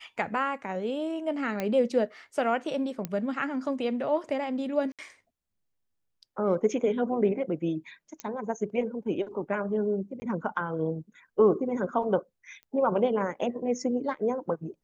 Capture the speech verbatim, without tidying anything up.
Cả ba cái ngân hàng đấy đều trượt, sau đó thì em đi phỏng vấn một hãng hàng không thì em đỗ, thế là em đi luôn. Ờ, thế chị thấy hơi vô lý đấy, bởi vì chắc chắn là giao dịch viên không thể yêu cầu cao như tiếp viên hàng không à, ừ, tiếp viên hàng không được. Nhưng mà vấn đề là em cũng nên suy nghĩ lại nhá, bởi vì